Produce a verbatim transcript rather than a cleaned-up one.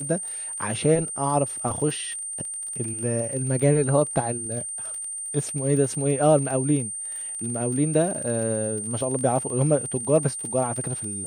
ده عشان اعرف اخش ال- المجال اللي هو بتاع ال- اسمه ايه ده اسمه ايه اه المقاولين. المقاولين ده آه ما شاء الله بيعرفوا هم تجار، بس تجار على فكره في ال-